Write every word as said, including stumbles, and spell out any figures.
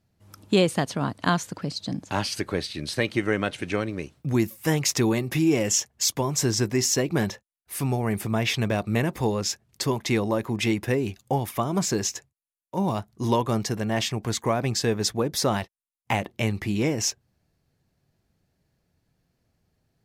Yes, that's right. Ask the questions. Ask the questions. Thank you very much for joining me. With thanks to N P S, sponsors of this segment. For more information about menopause, talk to your local G P or pharmacist. Or log on to the National Prescribing Service website at N P S